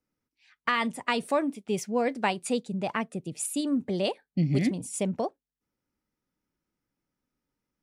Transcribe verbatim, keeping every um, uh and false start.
And I formed this word by taking the adjective simple, mm-hmm. which means simple,